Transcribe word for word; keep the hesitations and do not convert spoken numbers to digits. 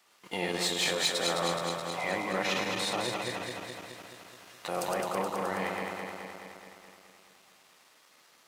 is just uh, hand brushing inside here. The light go gray.